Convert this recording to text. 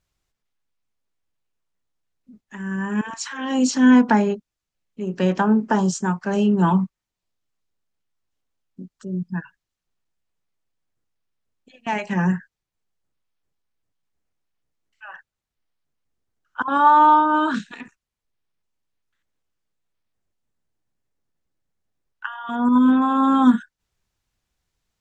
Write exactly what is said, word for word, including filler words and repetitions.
อ่าใช่ใช่ไปหลีไปต้องไป snorkeling เนาะจริงค่ะยังไงคะอ๋ออ๋อ